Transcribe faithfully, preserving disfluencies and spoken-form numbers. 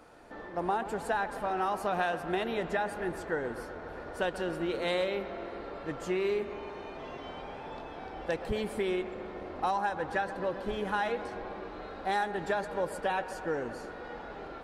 The Mantra saxophone also has many adjustment screws, such as the A, the G, the key feet, all have adjustable key height and adjustable stack screws.